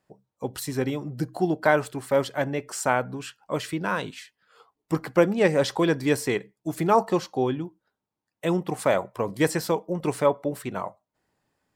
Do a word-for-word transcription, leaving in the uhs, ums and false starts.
ou precisariam de colocar os troféus anexados aos finais. Porque para mim a escolha devia ser, o final que eu escolho é um troféu. Pronto, devia ser só um troféu para um final.